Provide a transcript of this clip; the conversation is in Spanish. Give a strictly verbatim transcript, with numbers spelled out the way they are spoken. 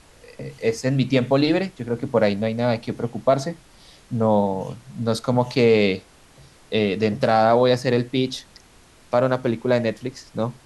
eh, es en mi tiempo libre. Yo creo que por ahí no hay nada de qué preocuparse. No, no es como que eh, de entrada voy a hacer el pitch para una película de Netflix, ¿no?